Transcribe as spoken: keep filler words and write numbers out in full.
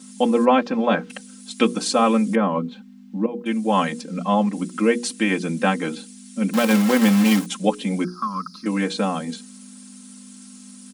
On the right and left stood the silent guards, robed in white and armed with great spears and daggers, and men and women mutes watching with hard, curious eyes.